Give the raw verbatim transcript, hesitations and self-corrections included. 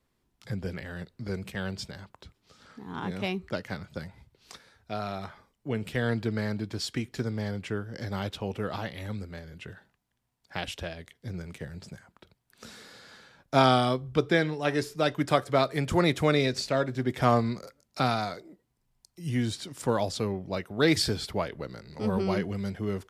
And then Aaron, then Karen snapped. Uh, okay. Know, that kind of thing. Uh, when Karen demanded to speak to the manager, and I told her I am the manager. Hashtag, and then Karen snapped. Uh, but then, like it's like we talked about, in twenty twenty, it started to become uh, used for also like racist white women or mm-hmm. white women who have